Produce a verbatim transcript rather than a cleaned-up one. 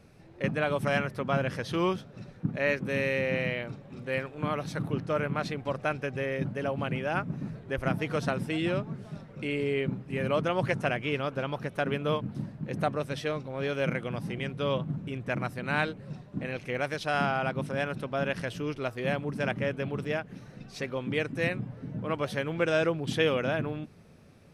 Es de la Cofradía de Nuestro Padre Jesús, es de, de uno de los escultores más importantes de, de la humanidad, de Francisco Salcillo, y, y de luego tenemos que estar aquí, ¿no? Tenemos que estar viendo esta procesión, como digo, de reconocimiento internacional, en el que gracias a la Cofradía de Nuestro Padre Jesús, la ciudad de Murcia, las calles de Murcia, se convierten, bueno, pues en un verdadero museo, ¿verdad? En un